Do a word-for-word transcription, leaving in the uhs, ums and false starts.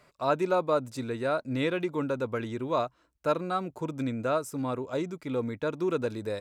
ಆದಿಲಾಬಾದ್ ಜಿಲ್ಲೆಯ ನೇರಡಿಗೊಂಡದ ಬಳಿಯಿರುವ ತರ್ನಾಮ್ ಖುರ್ದ್ ನಿಂದ ಸುಮಾರು ಐದು ಕಿಲೋಮೀಟರ್ ದೂರದಲ್ಲಿದೆ.